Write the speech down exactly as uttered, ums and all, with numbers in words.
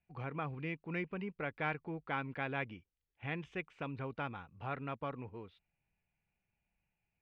घरमा हुने कुनै पनि प्रकारको कामका लागि ह्यान्डसेक सम्झौतामा भर नपर्नुहोस्।